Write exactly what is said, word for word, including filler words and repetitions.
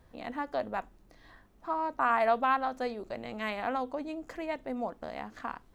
เนี่ยถ้าเกิดแบบพ่อตายแล้วบ้านเราจะอยู่กันยังไงแล้วเราก็ยิ่งเครียดไปหมดเลยอะค่ะ